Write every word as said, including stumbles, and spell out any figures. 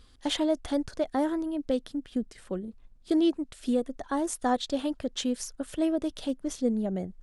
I shall attend to the ironing and baking beautifully. You needn't fear that I'll starch the handkerchiefs or flavor the cake with lineament.